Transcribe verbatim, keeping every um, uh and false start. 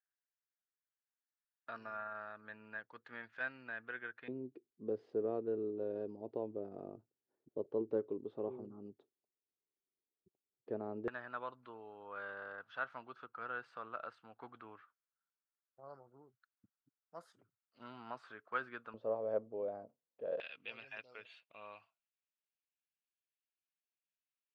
انا من كنت من فان برجر كينج، بس بعد المقاطعة ب- بطلت اكل بصراحة من عنده. كان عندنا هنا برضو آه، مش عارف موجود في القاهرة لسه ولا لأ، اسمه كوك دور. اه موجود، مصري. امم مصري كويس جدا بصراحة، بحبه يعني. ك- بيعمل حاجات كويسة اه.